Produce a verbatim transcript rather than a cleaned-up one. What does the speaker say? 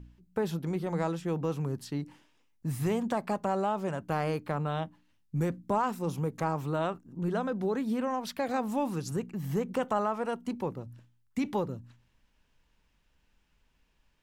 πες ότι με είχε μεγαλώσει ο μπαμπάς μου έτσι, δεν τα καταλάβαινα, τα έκανα με πάθος, με καύλα, μιλάμε μπορεί γύρω να σκάγα βόβες, δεν, δεν καταλάβαινα τίποτα, τίποτα.